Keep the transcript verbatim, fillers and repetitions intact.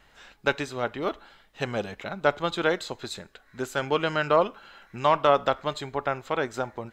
That is what your hemerite. Huh? That much you write sufficient. This embolium and all not uh, that much important for exam point